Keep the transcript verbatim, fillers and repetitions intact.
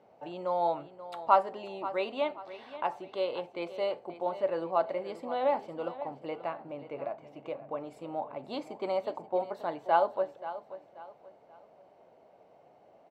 vino Positively Radiant, así que este ese cupón se redujo a tres diecinueve, haciéndolos completamente gratis. Así que buenísimo allí. Si tienen ese cupón personalizado, pues